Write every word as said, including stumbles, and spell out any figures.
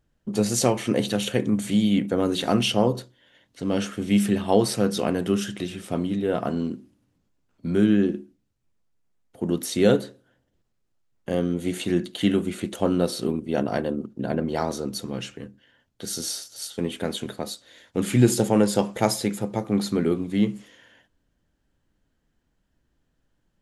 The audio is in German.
Und das ist ja auch schon echt erschreckend, wie, wenn man sich anschaut, zum Beispiel, wie viel Haushalt so eine durchschnittliche Familie an Müll produziert, ähm, wie viel Kilo, wie viel Tonnen das irgendwie an einem, in einem Jahr sind zum Beispiel. Das ist, das finde ich ganz schön krass. Und vieles davon ist auch Plastik, Verpackungsmüll irgendwie.